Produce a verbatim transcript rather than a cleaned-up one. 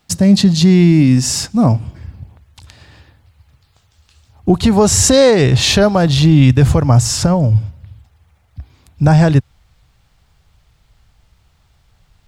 assistente diz, não, o que você chama de deformação, na realidade,